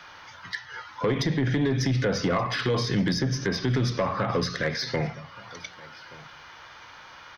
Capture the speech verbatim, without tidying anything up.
Heute befindet sich das Jagdschloss im Besitz des Wittelsbacher Ausgleichsfonds.